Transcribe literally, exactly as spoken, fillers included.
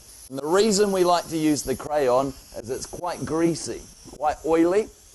And the reason we like to use the crayon is it's quite greasy, quite oily.